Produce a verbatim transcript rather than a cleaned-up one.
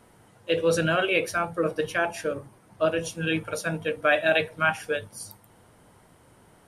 It was an early example of the chat show, originally presented by Eric Maschwitz.